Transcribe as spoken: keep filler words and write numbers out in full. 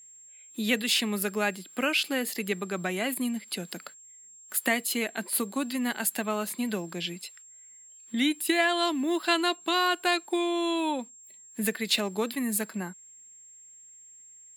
едущему загладить прошлое среди богобоязненных теток. Кстати, отцу Годвина оставалось недолго жить. «Летела муха на патоку!» — закричал Годвин из окна.